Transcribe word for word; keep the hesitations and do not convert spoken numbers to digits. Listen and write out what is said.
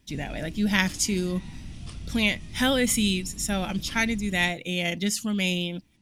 do that way. Like you have to plant hella seeds. So I'm trying to do that and just remain